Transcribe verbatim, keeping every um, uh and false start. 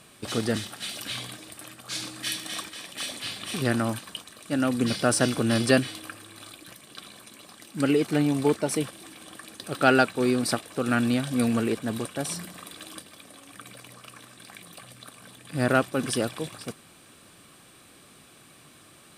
ko dyan. Yan o. Yan o, binutasan ko na dyan. Maliit lang yung butas eh. Akala ko yung sakto na niya, yung maliit na butas. Hirapan kasi ako sa